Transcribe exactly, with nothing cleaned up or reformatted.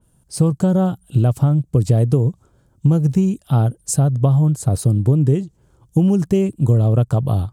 ᱥᱚᱨᱠᱟᱨᱟᱜ ᱞᱟᱯᱷᱟᱝ ᱯᱚᱨᱡᱟᱭ ᱫᱚ ᱢᱟᱜᱫᱷᱤ ᱟᱨ ᱥᱟᱛᱵᱟᱦᱚᱱ ᱥᱟᱥᱚᱱ ᱵᱚᱱᱫᱮᱡ ᱩᱢᱩᱞᱛᱮ ᱜᱚᱲᱟᱣ ᱨᱟᱠᱟᱵᱼᱟ ᱾